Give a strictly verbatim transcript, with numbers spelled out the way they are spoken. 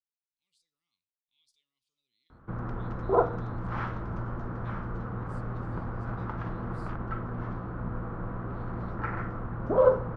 I want to stick around. I want to stay around for another year.